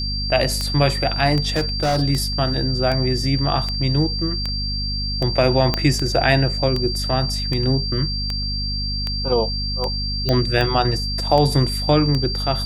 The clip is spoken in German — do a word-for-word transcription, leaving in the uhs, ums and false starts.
Da ist zum Beispiel ein Chapter, liest man in, sagen wir, sieben, acht Minuten. Und bei One Piece ist eine Folge zwanzig Minuten. Ja, ja. Und wenn man jetzt tausend Folgen betrachtet,